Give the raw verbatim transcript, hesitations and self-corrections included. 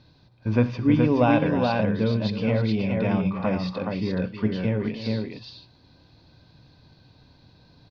The three, the three ladders, ladders and those, and those carrying, carrying down Christ appear precarious. precarious.